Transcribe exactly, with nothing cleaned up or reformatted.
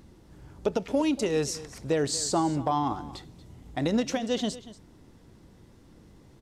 But the point is, there's some bond. And in the transition